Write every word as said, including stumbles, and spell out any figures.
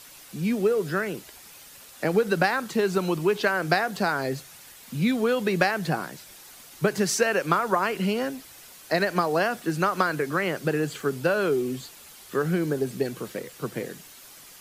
you will drink. And with the baptism with which I am baptized, you will be baptized. But to sit at my right hand and at my left is not mine to grant, but it is for those for whom it has been prepared.